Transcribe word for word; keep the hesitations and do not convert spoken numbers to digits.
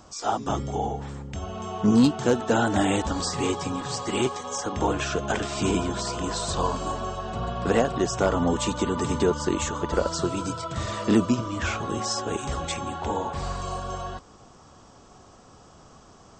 за богов. Никогда на этом свете не встретится больше Орфею с Ясоном. Вряд ли старому учителю доведется еще хоть раз увидеть любимейшего из своих учеников.